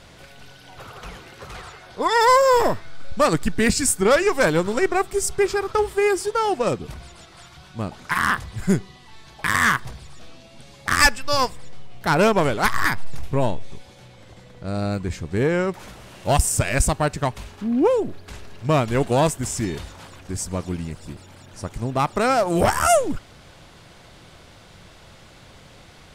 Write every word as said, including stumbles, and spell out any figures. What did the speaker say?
Oh! Mano, que peixe estranho, velho. Eu não lembrava que esse peixe era tão feio assim, não, mano. Mano. Ah! Ah! Ah, de novo! Caramba, velho. Ah! Pronto. Ah, deixa eu ver. Nossa, essa parte calma. Uh! Mano, eu gosto desse, desse bagulhinho aqui. Só que não dá pra... Uau!